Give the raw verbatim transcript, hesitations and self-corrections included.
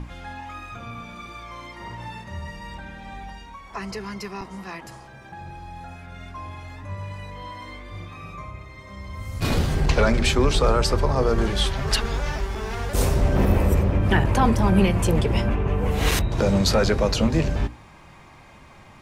Bence ben cevabımı verdim. Herhangi bir şey olursa ararsa falan haber veriyorsun. Tamam. Evet, tam tahmin ettiğim gibi. Ben onun sadece patronu değil,